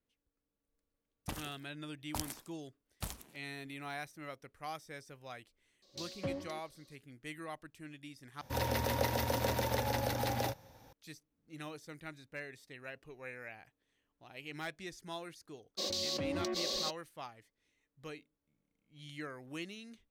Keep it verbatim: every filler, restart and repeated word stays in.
um, at another D one school. And, you know, I asked him about the process of, like, looking at jobs and taking bigger opportunities and how just, you know, sometimes it's better to stay right put where you're at. Like, it might be a smaller school. It may not be a Power Five, but you're winning,